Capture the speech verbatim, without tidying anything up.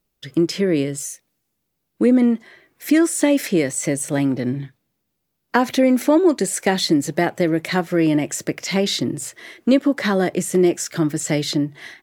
Interiors. Women feel safe here, says Langdon. After informal discussions about their recovery and expectations, nipple colour is the next conversation,